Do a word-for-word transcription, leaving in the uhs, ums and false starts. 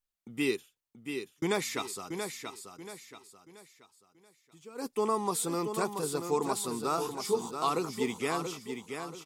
bir. bir. Günəş Şahzadəsi. Günəş Şahzadəsi. Günəş Şahzadəsi. Günəş Şahzadəsi. Ticarət donanmasının təptəzə formasında çox arıq bir gənc, bir gənc